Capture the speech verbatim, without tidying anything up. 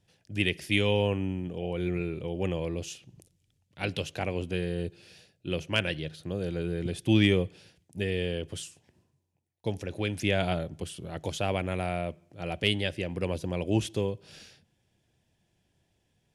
dirección o, el, o bueno, los altos cargos de los managers, ¿no? del, del estudio, eh, pues con frecuencia pues, acosaban a la, a la peña, hacían bromas de mal gusto.